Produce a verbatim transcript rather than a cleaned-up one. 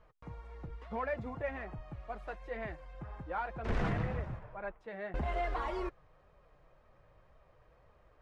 थोड़े झूठे हैं पर सच्चे हैं, यार कमी है मेरे पर अच्छे हैं मेरे भाई।